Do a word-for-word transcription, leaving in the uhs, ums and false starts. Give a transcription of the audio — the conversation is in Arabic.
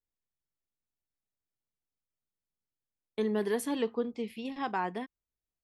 المدرسة اللي كنت فيها بعدها